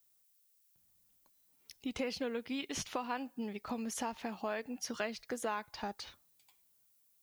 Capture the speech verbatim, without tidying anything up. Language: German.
Die Technologie ist vorhanden, wie Kommissar Verheugen zu Recht gesagt hat.